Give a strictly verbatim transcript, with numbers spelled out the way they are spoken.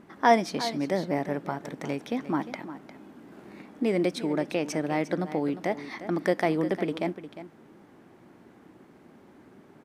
അതിനുശേഷം ഇത് വേറൊരു പാത്രത്തിലേക്ക് മാറ്റാം. ഇനി ഇതിൻ്റെ ചൂടൊക്കെ ചെറുതായിട്ടൊന്ന് പോയിട്ട് നമുക്ക് കൈകൊണ്ട് പിടിക്കാൻ പിടിക്കാൻ